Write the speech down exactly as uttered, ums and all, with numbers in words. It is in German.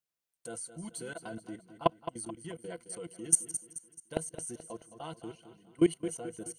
Das Gute an dem Abisolierwerkzeug ist, dass es sich automatisch in den Durchmesser des